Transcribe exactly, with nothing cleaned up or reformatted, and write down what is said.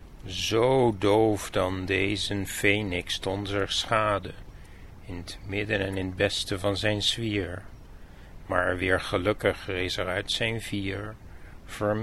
Zo doof dan deze Phoenix te onze schade, in het midden en in het beste van zijn zwier, maar weer gelukkiger is er uit zijn vier,